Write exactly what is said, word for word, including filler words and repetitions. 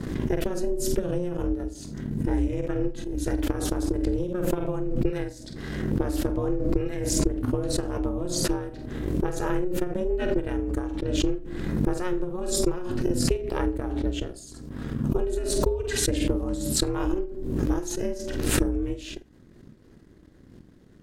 Etwas Inspirierendes. Erhebend ist etwas, was mit Liebe verbunden ist, was verbunden ist mit größerer Bewusstheit, was einen verbindet mit einem Göttlichen, was einen bewusst macht, es gibt ein Göttliches. Und es ist gut, sich bewusst zu machen, was ist für mich